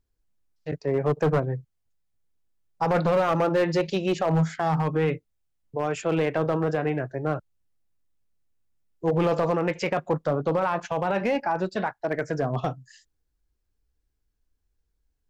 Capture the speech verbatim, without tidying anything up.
এটাই হতে পারে। আবার ধরো আমাদের যে কি কি সমস্যা হবে বয়স হলে, এটাও তো আমরা জানি না, তাই না? ওগুলো তখন অনেক চেক আপ করতে হবে। তোমার আগ- সবার আগে কাজ হচ্ছে ডাক্তারের কাছে যাওয়া।